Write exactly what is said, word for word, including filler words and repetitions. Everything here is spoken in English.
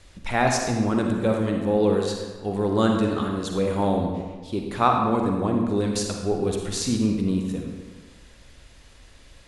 passed in one of the government volors over London on his way home, he had caught more than one glimpse of what was proceeding beneath him.